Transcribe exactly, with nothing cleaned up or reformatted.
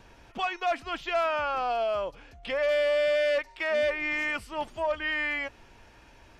Põe nós no chão! Que que é isso, Folhinha?